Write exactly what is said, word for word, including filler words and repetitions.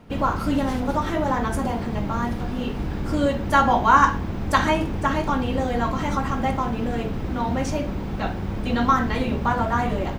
ดีกว่าคือยังไงมันก็ต้องให้เวลานักแสดงทำกันบ้านค่ะพี่คือจะบอกว่าจะให้จะให้ตอนนี้เลยเราก็ให้เขาทำได้ตอนนี้เลยน้องไม่ใช่แบบดินน้ำมันนะอยู่ๆปั้นเราได้เลยอะ